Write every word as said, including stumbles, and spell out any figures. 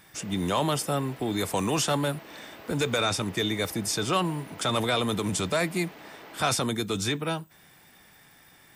Συγκινιόμασταν, που διαφωνούσαμε. Δεν περάσαμε και λίγα αυτή τη σεζόν. Ξαναβγάλαμε το Μητσοτάκη. Χάσαμε και τον Τσίπρα.